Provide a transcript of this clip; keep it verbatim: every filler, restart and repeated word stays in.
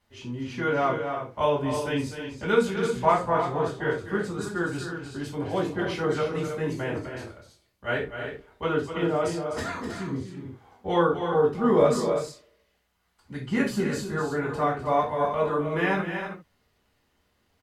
You should have all of these things. And those are just byproducts of the Holy Spirit. The fruits of the Spirit just, are just when the Holy Spirit shows up, these things manifest. Right? Whether it's in us or, or through us. The gifts of the Spirit we're going to talk about are other man